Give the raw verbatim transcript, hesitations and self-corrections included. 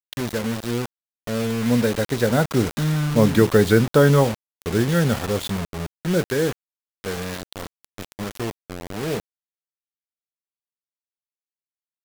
ジャニーズ問題だけじゃなく、まあ、業界全体のそれ以外のハラスメントも含めて、えー、